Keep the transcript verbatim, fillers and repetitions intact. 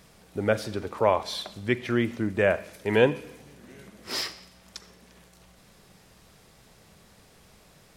The message of the cross. Victory through death. Amen?